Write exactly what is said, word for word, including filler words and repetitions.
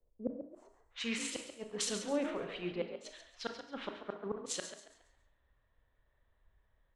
She stayed at the Savoy for a few days, so I was for a